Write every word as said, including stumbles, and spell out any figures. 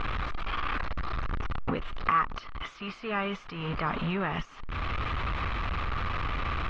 with at c c i s d dot u s